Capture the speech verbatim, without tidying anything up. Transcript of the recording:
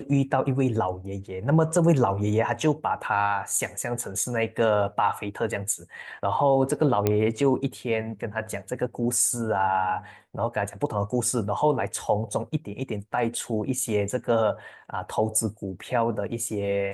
遇到一位老爷爷，那么这位老爷爷他就把他想象成是那个巴菲特这样子，然后这个老爷爷就一天跟他讲这个故事啊，然后跟他讲不同的故事，然后来从中一点一点带出一些这个啊投资股票的一些